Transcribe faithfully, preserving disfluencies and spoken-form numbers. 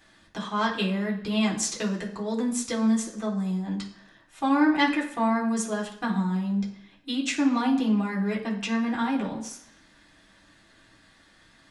The hot air danced over the golden stillness of the land. Farm after farm was left behind, each reminding Margaret of German idyls.